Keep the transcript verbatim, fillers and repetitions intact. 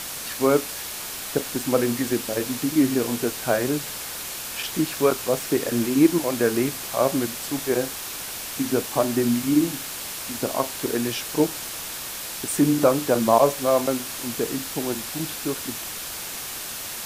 Stichwort, ich habe das mal in diese beiden Dinge hier unterteilt. Stichwort, was wir erleben und erlebt haben im Zuge dieser Pandemie, dieser aktuelle Spruch. Es sind dank der Maßnahmen und der Impfungen gut durch die